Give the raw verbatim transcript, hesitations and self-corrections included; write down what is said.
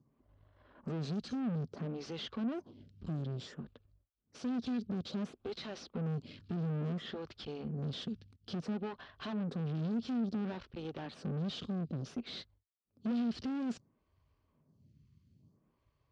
روزی که اومد تمیزش کنه پاره شد. سعی کرد با چسب بچسبونه ولی نشد که نشد. کتابو همونطور رها کرد و رفت پی درس و مشق و بازیش. یه هفته از